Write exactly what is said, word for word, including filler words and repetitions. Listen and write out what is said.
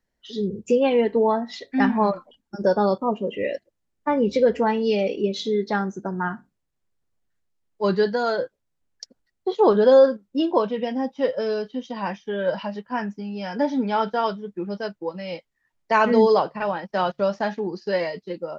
就是你经验越多，是然后嗯。能得到的报酬就越多。那你这个专业也是这样子的吗？我觉得，就是我觉得英国这边它确呃确实还是还是看经验，但是你要知道，就是比如说在国内，大家都嗯老开玩笑说三十五岁这个